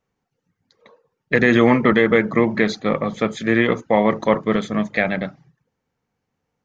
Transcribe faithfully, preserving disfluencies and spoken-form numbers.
It is owned today by Groupe Gesca, a subsidiary of Power Corporation of Canada.